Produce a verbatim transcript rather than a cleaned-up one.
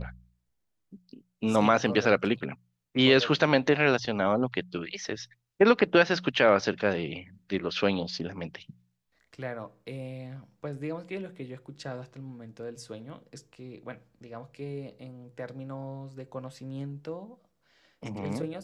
Nomás sí, empieza la película. Y correcto. Es justamente relacionado a lo que tú dices. ¿Qué es lo que tú has escuchado acerca de, de los sueños y la mente? Claro, eh, pues digamos que lo que yo he escuchado hasta el momento del sueño es que, bueno, digamos que en términos de conocimiento, es que el Ujú. sueño